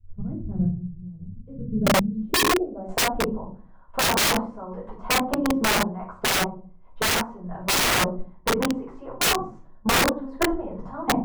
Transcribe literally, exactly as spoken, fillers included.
Fine, Heather. It would be right to cheat by some people for a household for ten guineas more the next day. Jackson of Liverpool bid me sixty at once. Margaret was with me at the time.